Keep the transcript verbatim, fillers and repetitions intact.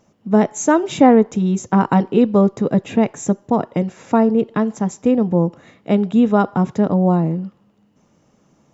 but some charities are unable to attract support and find it unsustainable and give up after a while